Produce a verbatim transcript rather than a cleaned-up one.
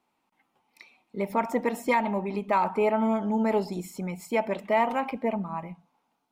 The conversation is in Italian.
Le forze persiane mobilitate erano numerosissime sia per terra che per mare.